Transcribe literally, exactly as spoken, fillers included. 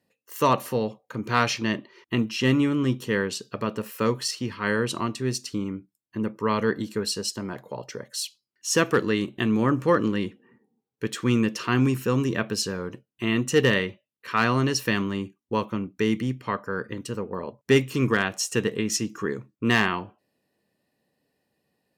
thoughtful, compassionate, and genuinely cares about the folks he hires onto his team and the broader ecosystem at Qualtrics. Separately, and more importantly, between the time we filmed the episode and today, Kyle and his family welcomed baby Parker into the world. Big congrats to the A C crew. Now,